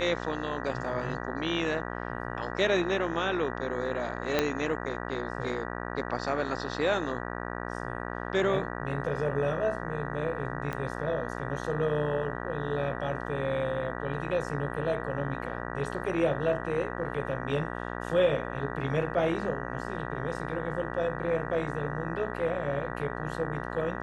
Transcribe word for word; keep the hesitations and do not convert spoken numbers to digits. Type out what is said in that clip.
teléfono, gastaban en comida, aunque era dinero malo, pero era, era dinero que, que, Sí, que, que pasaba en la sociedad, ¿no? sí. Pero, Mien- Mientras hablabas, me, me dices, claro, es que no solo la parte política, sino que la económica. De esto quería hablarte porque también fue el primer país, o no sé si el primer, sí creo que fue el pa- primer país del mundo que, eh, que puso Bitcoin